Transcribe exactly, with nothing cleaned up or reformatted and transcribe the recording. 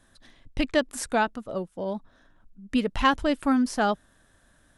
picked up the scrap of offal, beat a pathway for himself,